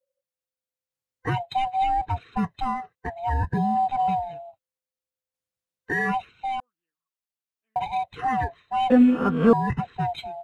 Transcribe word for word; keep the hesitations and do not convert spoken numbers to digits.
I give you the scepter of your own dominion. I seal the eternal freedom of your ascension.